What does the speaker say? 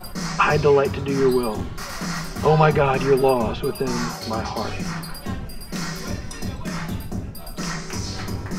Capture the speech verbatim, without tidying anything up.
I delight to do your will. Oh my God, your law is within my heart.